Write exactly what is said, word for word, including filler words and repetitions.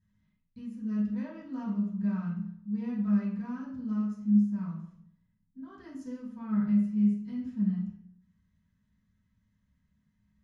'Tis that very love of God, whereby God loves himself, not in so far as he is infinite